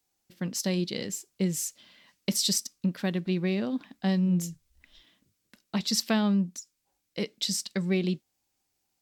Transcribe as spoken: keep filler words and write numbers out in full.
different stages is, it's just incredibly real. And mm. I just found it just a really